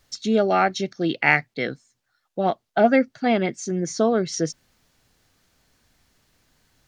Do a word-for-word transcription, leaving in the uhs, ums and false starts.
geologically active, while other planets in the solar system